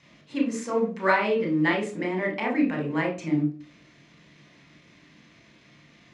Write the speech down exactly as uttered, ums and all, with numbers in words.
He was so bright and nice-mannered, everybody liked him.